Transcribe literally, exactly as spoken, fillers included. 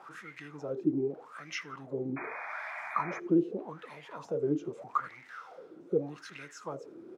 gegenseitigen Anschuldigungen ansprechen und auch aus der Welt schaffen können. Nicht zuletzt, weil